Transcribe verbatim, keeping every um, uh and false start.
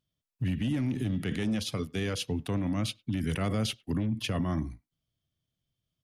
Vivían en pequeñas aldeas autónomas lideradas por un chamán.